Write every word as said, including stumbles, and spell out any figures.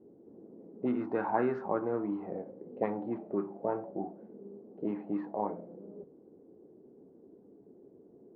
It is the highest honor we have can give to one who gave his all.